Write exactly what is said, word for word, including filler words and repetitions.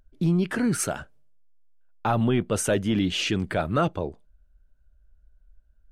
и не крыса. А мы посадили щенка на пол.